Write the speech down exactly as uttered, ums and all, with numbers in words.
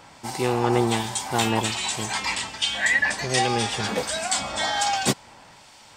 Ito yung ano niya, camera. Ito yung dimension.